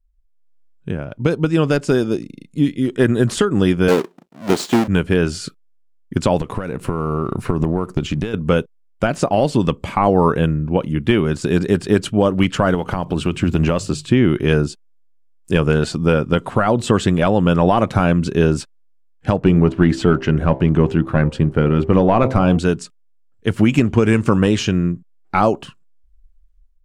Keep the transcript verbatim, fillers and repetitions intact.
Yeah, but but you know that's a the, you, you, and and certainly the the student of his gets all the credit for for the work that she did, but that's also the power in what you do. It's it, it's it's what we try to accomplish with Truth and Justice too. Is you know this the the crowdsourcing element a lot of times is helping with research and helping go through crime scene photos, but a lot of times it's if we can put information out